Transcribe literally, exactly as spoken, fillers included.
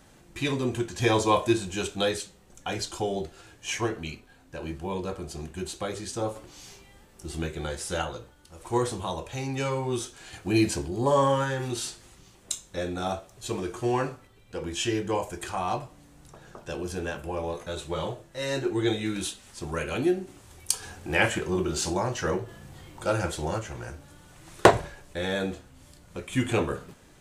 Peeled them, took the tails off. This is just nice ice cold shrimp meat that we boiled up in some good spicy stuff. This will make a nice salad. Of course, some jalapenos. We need some limes and uh, some of the corn that we shaved off the cob that was in that boil as well. And we're going to use some red onion, naturally a little bit of cilantro. Gotta have cilantro, man. And a cucumber.